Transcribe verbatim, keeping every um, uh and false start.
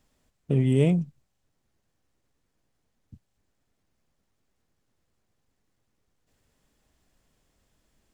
Qué bien.